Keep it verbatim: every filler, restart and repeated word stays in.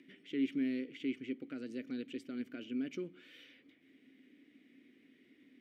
Chcieliśmy, chcieliśmy się pokazać z jak najlepszej strony w każdym meczu.